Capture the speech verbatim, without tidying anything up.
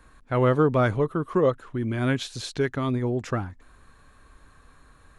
However, by hook or crook, we managed to stick on the old track.